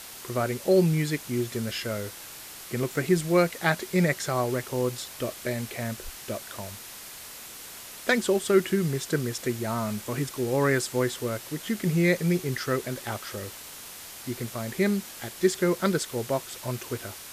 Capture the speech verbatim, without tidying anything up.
providing all music used in the show. You can look for his work at in exile records dot bandcamp dot com. Thanks also to Mister Mister Yarn for his glorious voice work, which you can hear in the intro and outro. You can find him at disco underscore box on Twitter.